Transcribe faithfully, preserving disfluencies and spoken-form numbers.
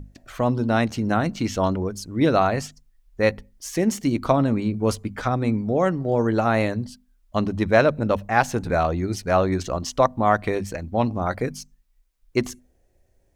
from the nineteen nineties onwards, realized that since the economy was becoming more and more reliant on the development of asset values, values on stock markets and bond markets, it's